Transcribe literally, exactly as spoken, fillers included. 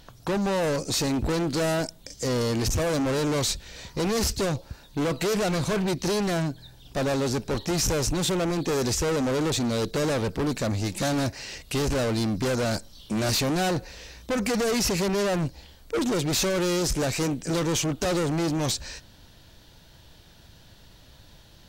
¿Cómo se encuentra eh, el estado de Morelos en esto, lo que es la mejor vitrina para los deportistas, no solamente del estado de Morelos, sino de toda la República Mexicana, que es la Olimpiada Nacional? Porque de ahí se generan pues, los visores, la gente, los resultados mismos.